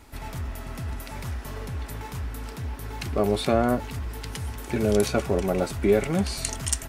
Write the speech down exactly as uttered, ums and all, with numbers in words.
Vamos a de una vez a formar las piernas.